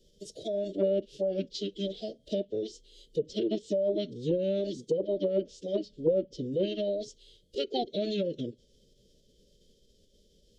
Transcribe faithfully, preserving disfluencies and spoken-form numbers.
cornbread, fried chicken, hot peppers, potato salad, yams, deviled eggs, sliced red tomatoes, pickled onion, and